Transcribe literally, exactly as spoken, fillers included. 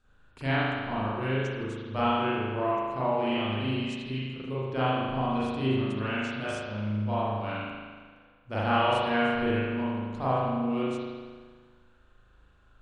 Camped upon a ridge which bounded with Rock Cauley on the east, he could look down upon the Stevens Ranch nestling in bottomland. The house, half hidden among the cottonwoods,